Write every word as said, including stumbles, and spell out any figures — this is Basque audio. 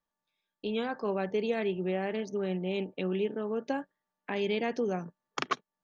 Inolako bateriarik behar ez duen lehen euli-robota aireratu da.